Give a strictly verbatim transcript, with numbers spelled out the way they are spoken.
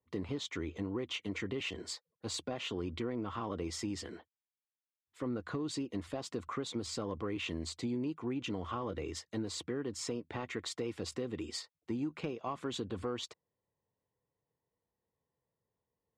in history and rich in traditions, especially during the holiday season. From the cozy and festive Christmas celebrations to unique regional holidays and the spirited Saint Patrick's Day festivities, the U K offers a diverse